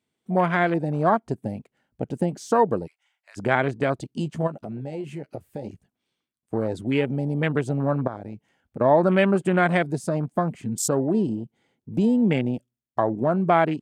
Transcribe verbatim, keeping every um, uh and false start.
more highly than he ought to think, but to think soberly, as God has dealt to each one a measure of faith. For as we have many members in one body, but all the members do not have the same function, so we, being many, are one body